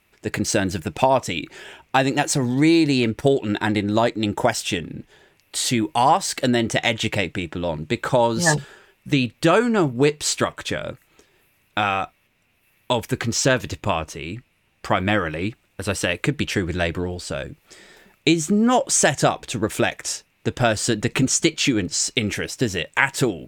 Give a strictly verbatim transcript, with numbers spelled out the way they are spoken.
the concerns of the party? I think that's a really important and enlightening question to ask and then to educate people on, because yeah. the donor whip structure uh, of the Conservative Party, primarily, as I say, it could be true with Labour also, is not set up to reflect the person, the constituents' interest, is it, at all?